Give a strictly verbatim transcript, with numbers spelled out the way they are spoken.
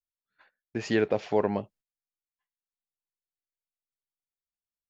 de cierta forma.